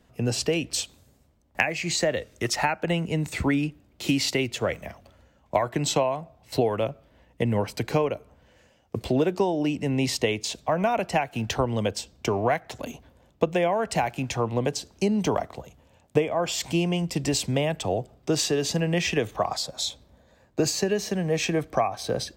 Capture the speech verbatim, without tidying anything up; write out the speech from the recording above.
in the states. As you said it, it's happening in three key states right now: Arkansas, Florida, and North Dakota. The political elite in these states are not attacking term limits directly, but they are attacking term limits indirectly. They are scheming to dismantle the citizen initiative process. The citizen initiative process